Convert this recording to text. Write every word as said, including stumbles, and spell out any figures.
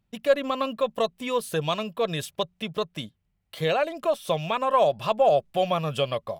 ଅଧିକାରୀମାନଙ୍କ ପ୍ରତି ଓ ସେମାନଙ୍କ ନିଷ୍ପତ୍ତି ପ୍ରତି ଖେଳାଳିଙ୍କ ସମ୍ମାନର ଅଭାବ ଅପମାନଜନକ।